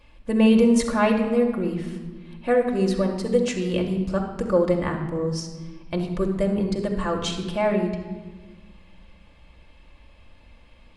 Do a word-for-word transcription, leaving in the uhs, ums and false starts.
The maidens cried in their grief. Heracles went to the tree, and he plucked the golden apples, and he put them into the pouch he carried.